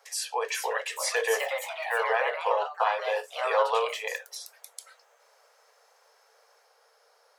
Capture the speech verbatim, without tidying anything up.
which were considered heretical by the theologians.